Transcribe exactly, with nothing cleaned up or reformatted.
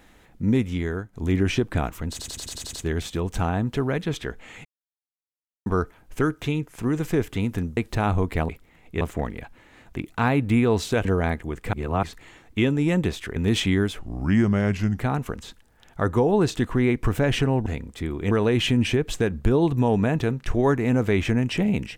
Mid-Year Leadership Conference. There's still time to register. November thirteenth through the fifteenth in Lake Tahoe, California. The ideal set to interact with colleagues in the industry in this year's Reimagine Conference. Our goal is to create professional to relationships that build momentum toward innovation and change.